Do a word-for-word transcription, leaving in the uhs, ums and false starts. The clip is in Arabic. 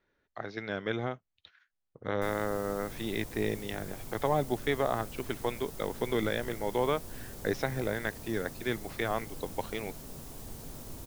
عايزين نعملها. آه في ايه تاني يعني؟ احنا طبعا البوفيه بقى هنشوف الفندق، لو الفندق اللي هيعمل الموضوع ده هيسهل علينا كتير. اكيد البوفيه عنده طباخين